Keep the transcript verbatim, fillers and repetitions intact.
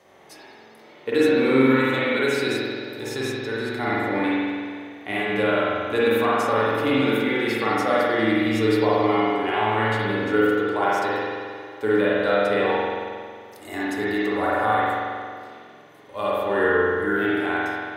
It doesn't move or anything, but it's just, it's just, they're just kind of corny. And uh, then the front sight, it came with a few of these front sights where you can easily swap them out with an Allen wrench and then drift the plastic through that dovetail and to get the right height uh, for your, your impact.